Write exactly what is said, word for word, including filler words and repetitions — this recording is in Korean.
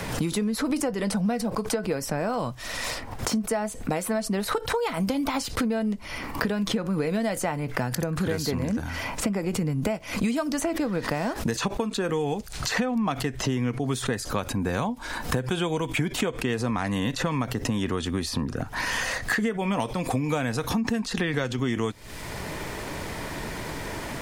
요즘 소비자들은 정말 적극적이어서요. 진짜 말씀하신 대로 소통이 안 된다 싶으면 그런 기업은 외면하지 않을까, 그런 브랜드는 그렇습니다. 생각이 드는데 유형도 살펴볼까요? 네, 첫 번째로 체험 마케팅을 뽑을 수가 있을 것 같은데요. 대표적으로 뷰티 업계에서 많이 체험 마케팅이 이루어지고 있습니다. 크게 보면 어떤 공간에서 컨텐츠를 가지고 이루어